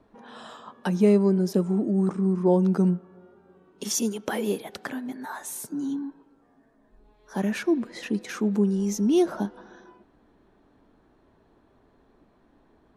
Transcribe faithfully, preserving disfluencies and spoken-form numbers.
А я его назову Уруронгом. И все не поверят, кроме нас с ним. Хорошо бы сшить шубу не из меха,